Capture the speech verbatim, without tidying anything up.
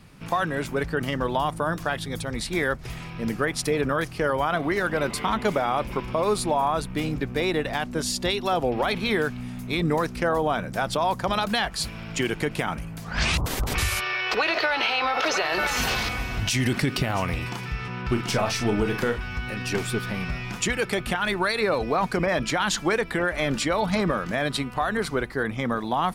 Partners, Whitaker and Hamer Law Firm, practicing attorneys here in the great state of North Carolina. We are going to talk about proposed laws being debated at the state level right here in North Carolina. That's all coming up next. Judica County. Whitaker and Hamer presents Judica County with Joshua Whitaker and Joseph Hamer. Judica County Radio, welcome in. Josh Whitaker and Joe Hamer, managing partners, Whitaker and Hamer Law